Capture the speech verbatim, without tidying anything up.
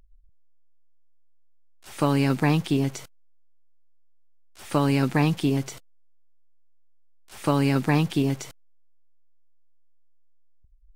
Foliobranchiate. Foliobranchiate. Foliobranchiate.